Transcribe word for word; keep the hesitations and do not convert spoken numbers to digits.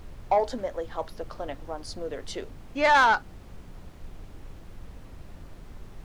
ultimately helps the clinic run smoother too. Yeah.